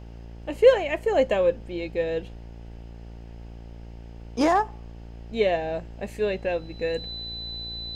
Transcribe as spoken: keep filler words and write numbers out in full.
I feel like I feel like that would be a good. Yeah. Yeah, I feel like that would be good.